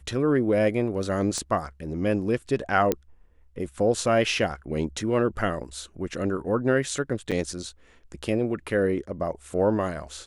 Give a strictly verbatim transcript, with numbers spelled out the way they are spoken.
artillery wagon was on the spot, and the men lifted out a full-size shot weighing two hundred pounds, which under ordinary circumstances the cannon would carry about four miles.